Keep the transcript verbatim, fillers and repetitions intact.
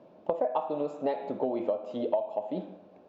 Perfect afternoon snack to go with your tea or coffee.